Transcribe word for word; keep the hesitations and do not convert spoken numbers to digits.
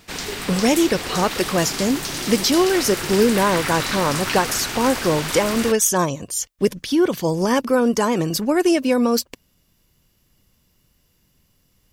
Ready to pop the question? The jewelers at Blue Nile dot com have got sparkle down to a science with beautiful lab-grown diamonds worthy of your most